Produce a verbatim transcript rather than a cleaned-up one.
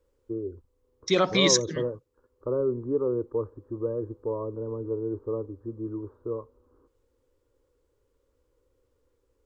Sì. Ti No, beh, rapiscono. farei, farei un giro dei posti più belli, tipo andrei a mangiare nei ristoranti più di lusso.